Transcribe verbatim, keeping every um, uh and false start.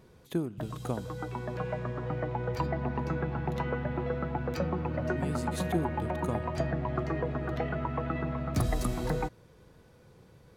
tool dot com music stool dot com